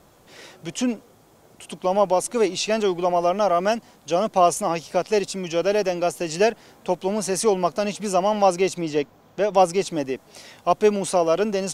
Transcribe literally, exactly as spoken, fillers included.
Bütün tutuklama, baskı ve işkence uygulamalarına rağmen canı pahasına hakikatler için mücadele eden gazeteciler toplumun sesi olmaktan hiçbir zaman vazgeçmeyecek ve vazgeçmedi. Happe Musaların, Deniz